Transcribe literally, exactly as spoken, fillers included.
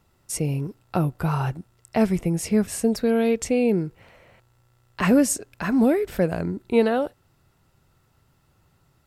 seeing, oh God, everything's here since we were eighteen. I was, I'm worried for them, you know?